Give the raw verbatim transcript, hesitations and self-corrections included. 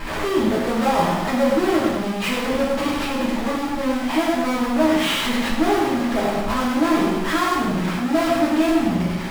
Seeing that the law and the will of nature would have dictated one more headlong rush to throw himself upon life, happiness, love again.